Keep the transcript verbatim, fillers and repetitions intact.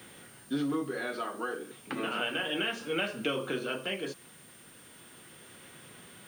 just a little bit as I read it. You know nah, and, that, and that's and that's dope because I think it's